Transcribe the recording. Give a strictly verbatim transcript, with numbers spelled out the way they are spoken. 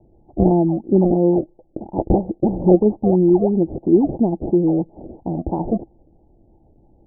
Um, you know, I, I, I hope it's being used as an excuse not to um, pass